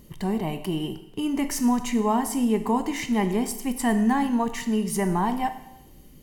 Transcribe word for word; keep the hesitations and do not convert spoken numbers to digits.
u toj regiji. Indeks moći u Aziji je godišnja ljestvica najmoćnijih zemalja